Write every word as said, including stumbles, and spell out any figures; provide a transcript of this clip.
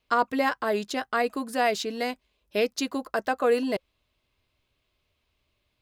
आपल्या आईचें आयकूंक जाय आशिल्लें हें चिकूक आतां कळिल्लें.